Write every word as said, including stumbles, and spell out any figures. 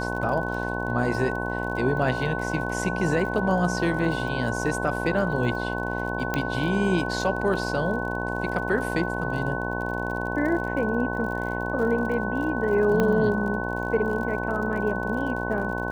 e tal, mas eu imagino que se, se quiser ir tomar uma cervejinha sexta-feira à noite e pedir só porção, fica perfeito também, né? Perfeito. Falando em bebida, eu hum. experimentei aquela Maria Bonita.